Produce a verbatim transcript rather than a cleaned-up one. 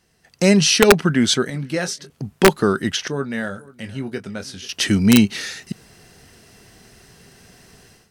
and show producer and guest booker extraordinaire, and he will get the message to me.